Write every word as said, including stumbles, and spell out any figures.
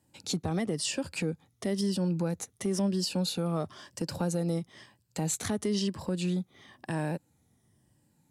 qui te permet d'être sûr que ta vision de boîte, tes ambitions sur tes trois années, ta stratégie produit, euh,